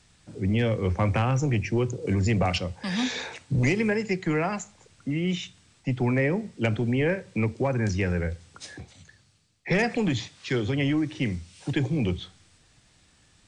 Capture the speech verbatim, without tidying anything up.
një fantazëm që quhet Lulzim Basha. Ngjelim tani tek ky rast i këtij turneu Lam të Mire në kuadrin e zgjedhjeve. Hera e fundit që zonja Juri Kim futi hundët